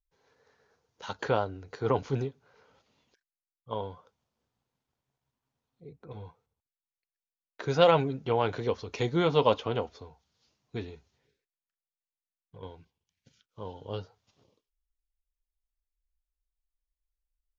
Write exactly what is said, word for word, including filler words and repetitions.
다크한 그런 분위, 어, 어, 그 사람 영화는 그게 없어. 개그 요소가 전혀 없어. 그지? 어, 어, 어,